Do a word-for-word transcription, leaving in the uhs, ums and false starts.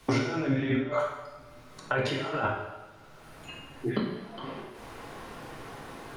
уже на берегах океана.